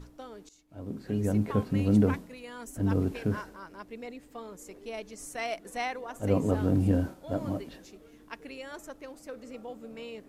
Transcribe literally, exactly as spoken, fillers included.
I look through the uncut in the window and know the truth. I don't love living here that much.